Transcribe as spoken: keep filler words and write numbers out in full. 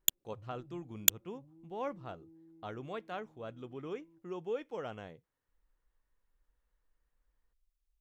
কঁঠালটোৰ গোন্ধটো বৰ ভাল আৰু মই তাৰ সোৱাদ ল'বলৈ ৰ'বই পৰা নাই